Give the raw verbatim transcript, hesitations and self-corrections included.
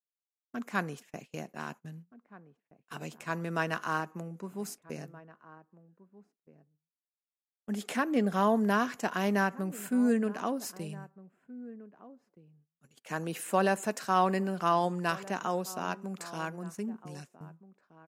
Man kann nicht verkehrt atmen, aber ich kann mir meiner Atmung bewusst werden. Und ich kann den Raum nach der Einatmung fühlen und ausdehnen. Und ich kann mich voller Vertrauen in den Raum nach der Ausatmung tragen und sinken lassen.